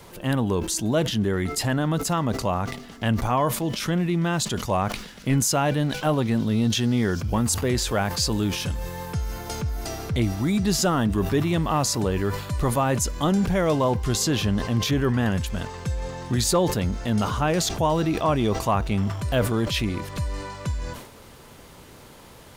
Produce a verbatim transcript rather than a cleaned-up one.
Antelope's legendary ten M atomic clock and powerful Trinity master clock inside an elegantly engineered one-space rack solution. A redesigned rubidium oscillator provides unparalleled precision and jitter management, resulting in the highest quality audio clocking ever achieved.